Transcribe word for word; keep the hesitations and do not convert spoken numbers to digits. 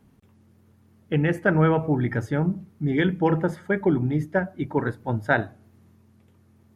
En esta nueva publicación, Miguel Portas fue columnista y corresponsal.